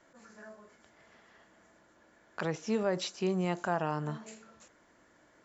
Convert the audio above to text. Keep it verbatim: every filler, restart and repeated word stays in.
красивое чтение корана